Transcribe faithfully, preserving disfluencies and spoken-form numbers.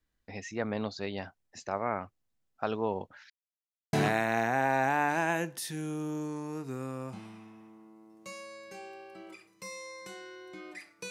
envejecía menos ella. Estaba algo... Add to the